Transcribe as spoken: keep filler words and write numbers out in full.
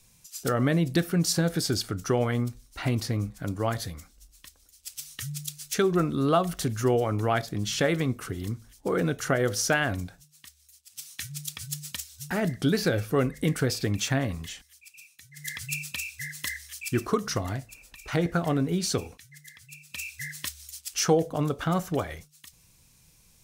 There are many different surfaces for drawing, painting and writing. Children love to draw and write in shaving cream or in a tray of sand. Add glitter for an interesting change. You could try paper on an easel, chalk on the pathway,